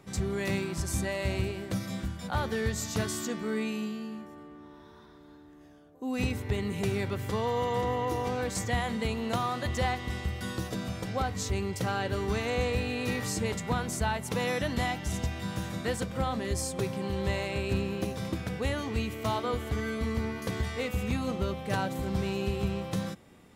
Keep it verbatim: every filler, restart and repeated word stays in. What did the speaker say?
to raise a sail, others just to breathe. We've been here before, standing on the deck, watching tidal waves hit one side, spare the next. There's a promise we can make, will we follow through? If you look out for me,